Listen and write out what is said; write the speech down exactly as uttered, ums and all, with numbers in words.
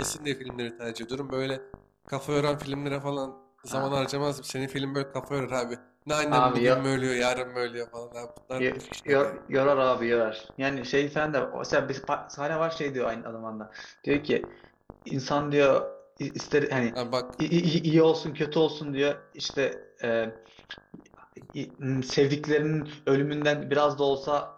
diye filmleri tercih ediyorum. Böyle kafa yoran filmlere falan zaman harcamazdım. Senin film böyle kafa yorar abi. Ne annem Abi bugün ya, mü ölüyor, yarın mı ölüyor falan. Abi bunlar y- müthiş şeyler yor- ya. yorar abi yorar. Yani şey falan da mesela bir pa- sahne var şey diyor aynı zamanda. Diyor ki insan diyor i- ister hani Ha bak i- i- iyi olsun kötü olsun diyor işte e, i- m, sevdiklerinin ölümünden biraz da olsa